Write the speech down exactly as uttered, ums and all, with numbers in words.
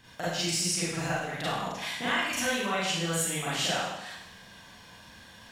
a Juicy Scoop with Heather McDonald. Now I can tell you why you should be listening to my show.